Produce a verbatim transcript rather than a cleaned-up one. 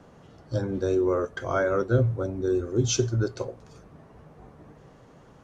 And they were tired when they reached the top.